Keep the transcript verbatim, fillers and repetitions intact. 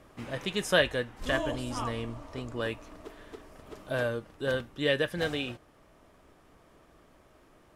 I think it's like a Japanese name. I think like, uh, uh yeah, definitely.